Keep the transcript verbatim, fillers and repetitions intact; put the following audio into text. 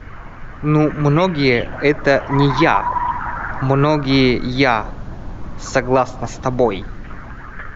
Ну, многие — это не я. Многие я согласна с тобой.